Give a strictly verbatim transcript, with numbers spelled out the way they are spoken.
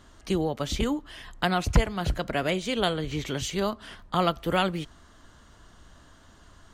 actiu o passiu en els termes que prevegi la legislació electoral vigent.